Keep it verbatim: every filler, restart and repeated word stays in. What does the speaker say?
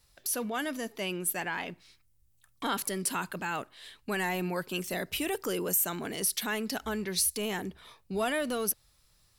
So one of the things that I often talk about when I am working therapeutically with someone is trying to understand what are those